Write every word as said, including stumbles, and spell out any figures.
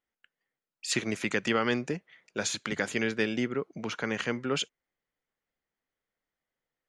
Significativamente, las explicaciones del libro buscan ejemplos